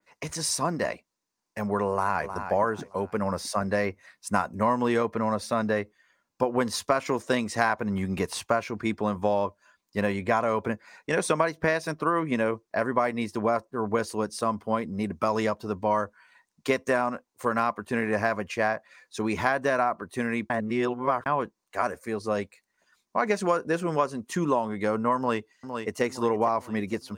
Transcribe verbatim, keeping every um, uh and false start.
It's a Sunday, and we're live. live. The bar is open on a Sunday. It's not normally open on a Sunday, but when special things happen and you can get special people involved, you know, you got to open it. You know, somebody's passing through, you know, everybody needs to wet their whistle at some point and need to belly up to the bar, get down for an opportunity to have a chat. So we had that opportunity. And now, it, God, it feels like, well, I guess what this one wasn't too long ago. Normally, normally it takes a little while for me to get some